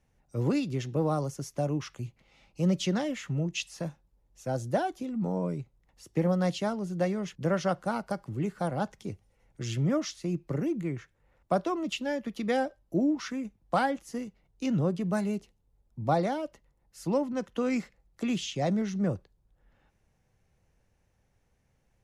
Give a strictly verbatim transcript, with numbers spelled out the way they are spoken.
Выйдешь, бывало, со старушкой и начинаешь мучиться. Создатель мой, с первоначала задаешь дрожака, как в лихорадке, жмешься и прыгаешь, потом начинают у тебя уши, пальцы и ноги болеть. Болят, словно кто их клещами жмет.